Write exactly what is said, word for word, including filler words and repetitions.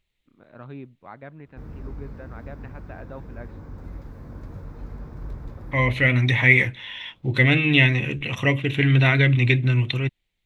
رهيب، وعجبني تمثيله جدا، وعجبني حتى اداؤه في الاكشن. اه فعلا دي حقيقة. وكمان يعني الإخراج في الفيلم ده عجبني جدا، وطريقة